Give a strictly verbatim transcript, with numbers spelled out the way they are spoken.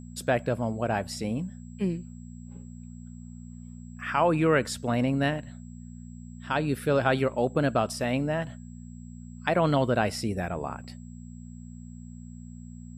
perspective on what I've seen, mm. how you're explaining that, how you feel, how you're open about saying that, I don't know that I see that a lot.